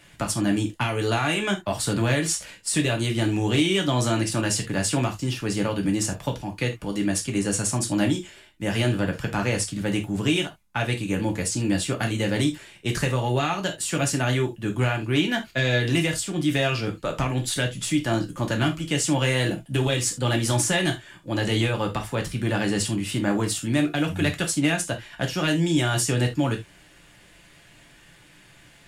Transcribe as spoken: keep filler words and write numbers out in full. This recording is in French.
par son ami Harry Lime, Orson Welles. Ce dernier vient de mourir. Dans un accident de la circulation, Martin choisit alors de mener sa propre enquête pour démasquer les assassins de son ami, mais rien ne va le préparer à ce qu'il va découvrir, avec également au casting, bien sûr, Ali Davali et Trevor Howard, sur un scénario de Graham Greene. Euh, les versions divergent, parlons de cela tout de suite, hein, quant à l'implication réelle de Welles dans la mise en scène. On a d'ailleurs euh, parfois attribué la réalisation du film à Welles lui-même, alors que l'acteur cinéaste a toujours admis, hein, assez honnêtement, le